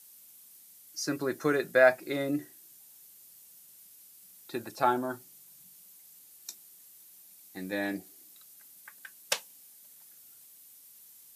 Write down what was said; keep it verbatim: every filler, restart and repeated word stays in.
simply put it back in to the timer, and then